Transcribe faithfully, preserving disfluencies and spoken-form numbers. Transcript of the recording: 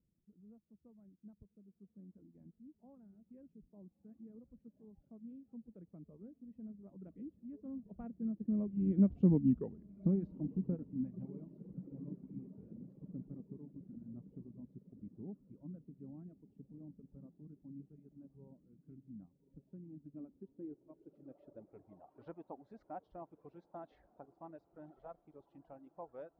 zastosowań na potrzeby sztucznej inteligencji oraz pierwszy w Polsce i Europie Środkowo-Wschodniej komputer kwantowy, który się nazywa Odra pięć i jest on oparty na technologii nadprzewodnikowej. To jest komputer działający w technologii niskotemperaturowych nadprzewodzących qubitów i one do działania potrzebują temperatury poniżej jednego kelwina. W przestrzeni międzygalaktycznej jest dwa przecinek siedem kelwina. Żeby to uzyskać, trzeba wykorzystać tak zwane sprężarki rozcieńczalnikowe.